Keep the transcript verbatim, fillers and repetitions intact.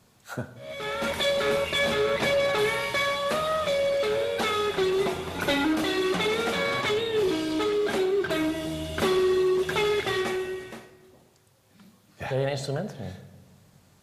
Ja. Wil je een instrument?